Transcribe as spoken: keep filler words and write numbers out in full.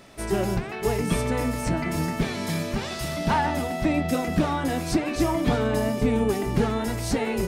Wasting time. I don't think I'm gonna change your mind. You ain't gonna change